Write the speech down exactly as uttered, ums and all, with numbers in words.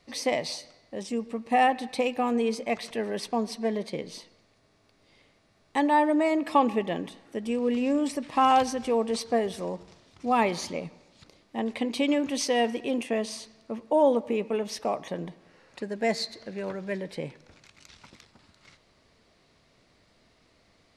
success as you prepare to take on these extra responsibilities. And I remain confident that you will use the powers at your disposal wisely and continue to serve the interests of all the people of Scotland to the best of your ability.